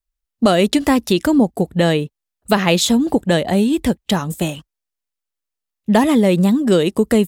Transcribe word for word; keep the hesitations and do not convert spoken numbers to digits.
Bởi chúng ta chỉ có một cuộc đời, và hãy sống cuộc đời ấy thật trọn vẹn. Đó là lời nhắn gửi của cây